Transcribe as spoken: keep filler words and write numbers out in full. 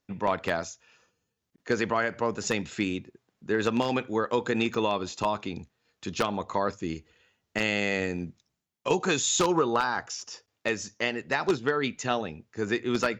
broadcast because they brought brought the same feed. There's a moment where Oka Nikolov is talking to John McCarthy, and Oka is so relaxed, as and it, that was very telling because it, it was like